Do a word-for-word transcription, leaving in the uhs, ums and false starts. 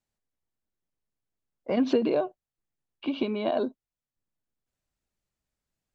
¿En serio? ¡Qué genial!